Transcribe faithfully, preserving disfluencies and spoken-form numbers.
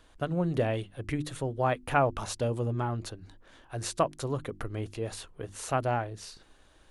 Then one day a beautiful white cow passed over the mountain, and stopped to look at Prometheus with sad eyes.